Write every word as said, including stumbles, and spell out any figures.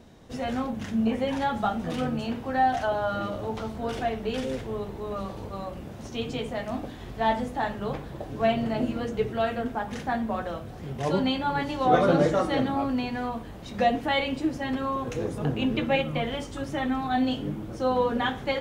నిజంగా బంకర్లో నేను కూడా ఒక ఫోర్ ఫైవ్ డేస్ స్టే చేశాను రాజస్థాన్లో when he was diploid on Pakistan border. So నేను అవన్నీ వార్స్ చూశాను, నేను గన్ ఫైరింగ్ చూశాను, ఇంటిపై టెర్రరిస్ట్ చూశాను అన్నీ. సో నాకు